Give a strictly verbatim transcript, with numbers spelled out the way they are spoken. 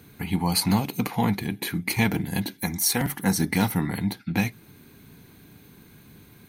He was not appointed to cabinet and served as a government back.